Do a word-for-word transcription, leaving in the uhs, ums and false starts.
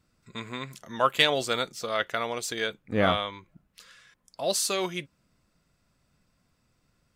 Mm-hmm. Mark Hamill's in it, so I kind of want to see it. Yeah. Um, also, he